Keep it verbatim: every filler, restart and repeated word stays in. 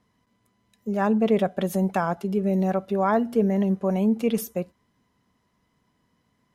Gli alberi rappresentati divennero più alti e meno imponenti rispetto